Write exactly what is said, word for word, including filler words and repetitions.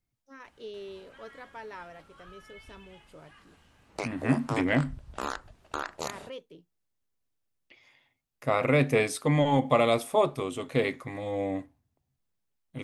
Ah, eh, otra palabra que también se usa mucho aquí. Ujú, dime. Carrete. Carrete, ¿es como para las fotos? Ok, como el